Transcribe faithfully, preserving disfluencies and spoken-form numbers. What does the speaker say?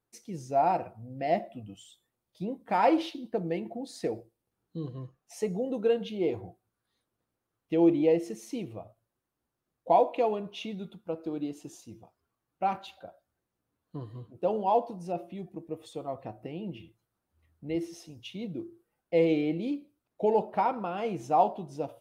pesquisar métodos que encaixem também com o seu. Uhum. Segundo grande erro, teoria excessiva. Qual que é o antídoto para a teoria excessiva? Prática. Uhum. Então, um alto desafio para o profissional que atende, nesse sentido, é ele colocar mais alto desafio